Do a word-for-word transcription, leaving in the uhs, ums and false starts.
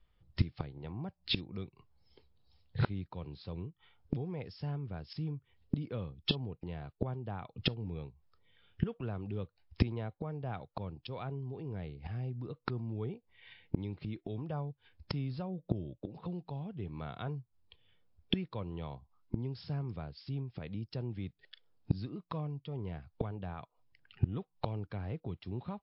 thì phải nhắm mắt chịu đựng. Khi còn sống, bố mẹ Sam và Sim đi ở cho một nhà quan đạo trong Mường. Lúc làm được thì nhà quan đạo còn cho ăn mỗi ngày hai bữa cơm muối, nhưng khi ốm đau thì rau củ cũng không có để mà ăn. Tuy còn nhỏ, nhưng Sam và Sim phải đi chăn vịt, giữ con cho nhà quan đạo. Lúc con cái của chúng khóc